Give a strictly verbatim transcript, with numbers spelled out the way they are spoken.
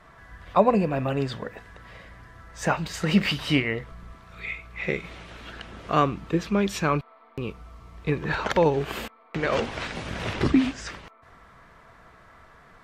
I want to get my money's worth. So I'm sleepy here. Okay, hey. Um, this might sound in oh no. Please